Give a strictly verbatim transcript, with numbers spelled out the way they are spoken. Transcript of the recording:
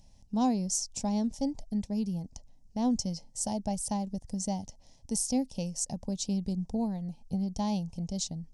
Marius, triumphant and radiant, mounted side by side with Cosette the staircase up which he had been borne in a dying condition.